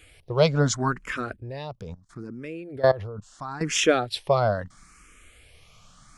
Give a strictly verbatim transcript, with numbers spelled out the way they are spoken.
The regulars weren't caught napping, for the main guard heard five shots fired.